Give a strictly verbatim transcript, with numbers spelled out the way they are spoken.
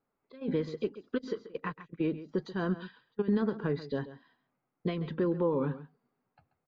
Davis explicitly attributes the term to another poster, named Bill Borer.